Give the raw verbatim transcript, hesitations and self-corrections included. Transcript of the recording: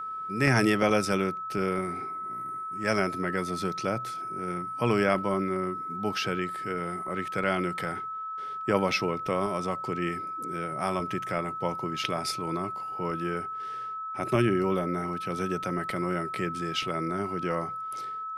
Néhány évvel ezelőtt jelent meg ez az ötlet. Valójában Boks Erik, a Richter elnöke javasolta az akkori államtitkárnak, Palkovics Lászlónak, hogy hát nagyon jó lenne, hogyha az egyetemeken olyan képzés lenne, hogy a